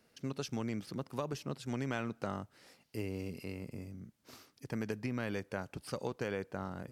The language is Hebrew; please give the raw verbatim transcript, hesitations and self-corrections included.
שנות ה-שמונים, זאת אומרת כבר בשנות ה-שמונים היה לנו את ה... את המדדים האלה, את התוצאות האלה, את